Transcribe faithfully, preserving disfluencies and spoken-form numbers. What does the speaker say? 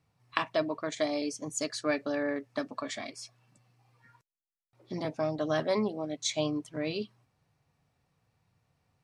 half double crochets and six regular double crochets. And in round eleven, you want to chain three,